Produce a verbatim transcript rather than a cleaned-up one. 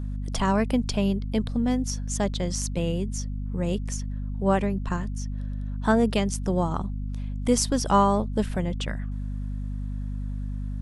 The tower contained implements such as spades, rakes, watering pots, hung against the wall. This was all the furniture.